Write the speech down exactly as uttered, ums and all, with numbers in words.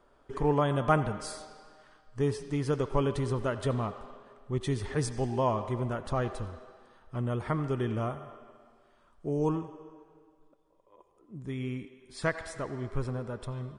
Dhikrullah in abundance. This, these are the qualities of that Jamaat, which is Hizbullah, given that title. And Alhamdulillah, all the sects that will be present at that time,